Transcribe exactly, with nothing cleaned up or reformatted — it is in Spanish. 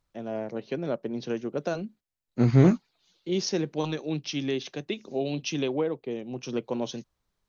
en la región, en la península de Yucatán, uh-huh. y se le pone un chile ixcatec o un chile güero que muchos le conocen